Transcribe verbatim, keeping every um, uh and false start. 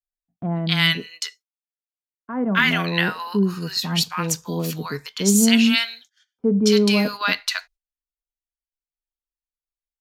And, and I don't, I don't know, know who's, who's responsible, responsible for, for the decision, to do, to do what, what took